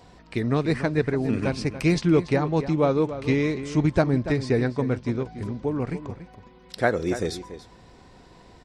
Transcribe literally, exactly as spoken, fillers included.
que no dejan de preguntarse qué es lo que ha motivado que súbitamente se hayan convertido en un pueblo rico. Claro, dices,